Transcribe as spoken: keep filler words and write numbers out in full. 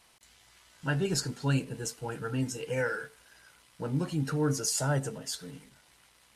My biggest complaint at this point remains the error when looking towards the sides of my screen.